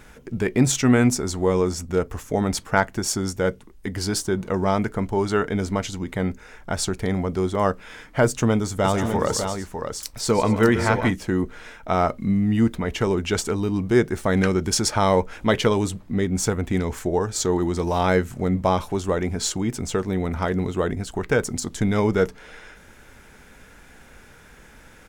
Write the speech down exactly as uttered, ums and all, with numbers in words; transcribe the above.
the instruments as well as the performance practices that existed around the composer, in as much as we can ascertain what those are, has tremendous value for us. Value for us. So, so I'm very so happy to uh, mute my cello just a little bit if I know that this is how my cello was made in seventeen oh four. So it was alive when Bach was writing his suites, and certainly when Haydn was writing his quartets. And so to know that